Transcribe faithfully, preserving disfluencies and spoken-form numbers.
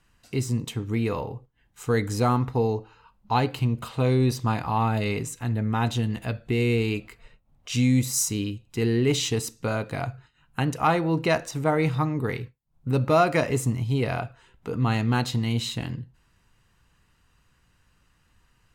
isn't real. For example, I can close my eyes and imagine a big, juicy, delicious burger, and I will get very hungry. The burger isn't here, but my imagination.